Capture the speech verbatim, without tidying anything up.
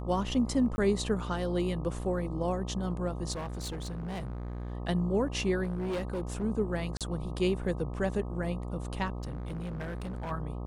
Washington praised her highly and before a large number of his officers and men, and more cheering re-echoed through the ranks when he gave her the brevet rank of captain in the American Army.